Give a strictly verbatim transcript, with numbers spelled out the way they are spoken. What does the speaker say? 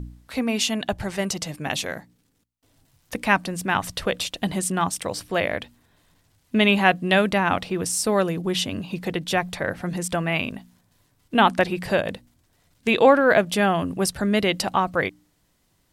Cremation a preventative measure. The captain's mouth twitched and his nostrils flared. Minnie had no doubt he was sorely wishing he could eject her from his domain. Not that he could. The Order of Joan was permitted to operate